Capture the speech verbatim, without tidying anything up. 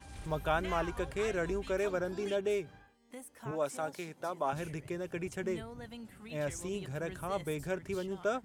मकान मालिक खे रड़ियूं करे वरंदी न ॾे। हू असां खे हितां ॿाहिरि धिके न कढी छॾे ऐं असीं घर खां बेघर थी वञूं त?